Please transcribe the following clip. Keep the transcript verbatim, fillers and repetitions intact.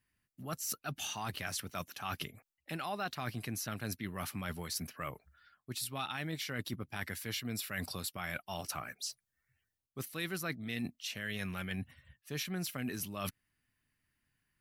What's a podcast without the talking? And all that talking can sometimes be rough on my voice and throat, which is why I make sure I keep a pack of Fisherman's Friend close by at all times. With flavors like mint, cherry, and lemon, Fisherman's Friend is loved